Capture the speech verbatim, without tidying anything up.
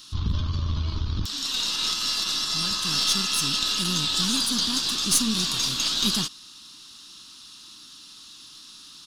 Marka sortzi edo maiatza bat izan daiteke. Eta